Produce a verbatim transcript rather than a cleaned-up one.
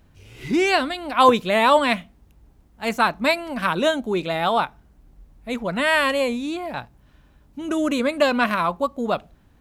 เฮียแม่งเอาอีกแล้วไงไอสัตว์แม่งหาเรื่องกูอีกแล้วอ่ะไอหัวหน้าเนี่ยเฮียมึงดูดิแม่งเดินมาหาว่ากูแบบ